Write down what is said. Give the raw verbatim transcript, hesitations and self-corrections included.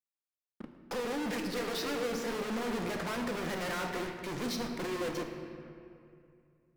Корунт є важливою сировиною для квантових генераторів, фізичних приладів.